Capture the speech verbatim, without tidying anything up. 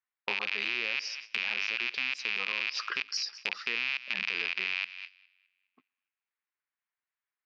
Over the years, he has written several scripts for film and television.